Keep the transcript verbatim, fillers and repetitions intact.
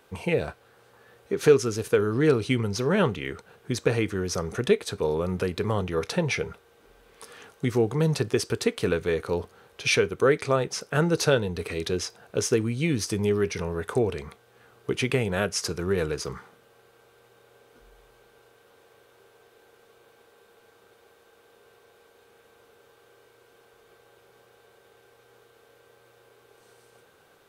here. It feels as if there are real humans around you, whose behaviour is unpredictable and they demand your attention. We've augmented this particular vehicle to show the brake lights and the turn indicators as they were used in the original recording, which again adds to the realism.